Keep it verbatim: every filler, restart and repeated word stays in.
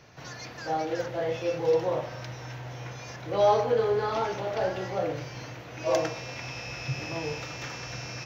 Sabi na pare siya bobo. Gawa ko daw na ako. Ipatay ko ba eh. Oh. Oh.